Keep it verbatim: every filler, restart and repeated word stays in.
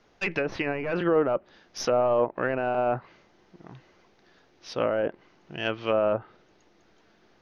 like this. You know, you guys are grown up, so we're gonna. It's all right. We have uh,